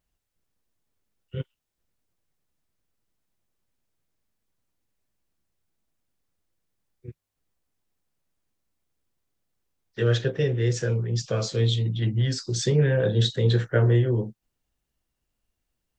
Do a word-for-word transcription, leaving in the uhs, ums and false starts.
Eu acho que a tendência em situações de, de risco, sim, né? A gente tende a ficar meio